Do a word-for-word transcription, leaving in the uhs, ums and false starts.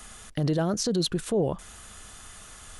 And it answered as before.